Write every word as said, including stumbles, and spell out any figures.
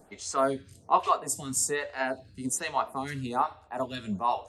So I've got this one set at, you can see my phone here, at eleven volt.